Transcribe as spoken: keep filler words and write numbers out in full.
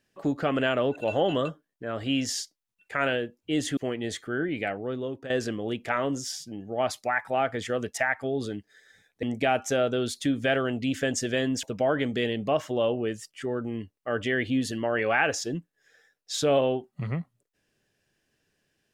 who coming out of Oklahoma. Now he's kind of is who point in his career. You got Roy Lopez and Malik Collins and Ross Blacklock as your other tackles. And then you got uh, those two veteran defensive ends, the bargain bin in Buffalo with Jordan or Jerry Hughes and Mario Addison. So mm-hmm.